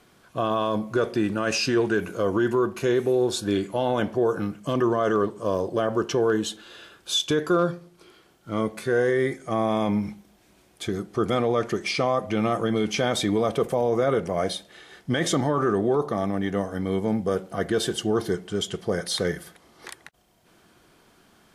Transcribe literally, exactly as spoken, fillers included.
Um, got the nice shielded uh, reverb cables, the all-important Underwriter uh, Laboratories sticker. Okay, um, to prevent electric shock, do not remove chassis. We'll have to follow that advice. Makes them harder to work on when you don't remove them, but I guess it's worth it just to play it safe.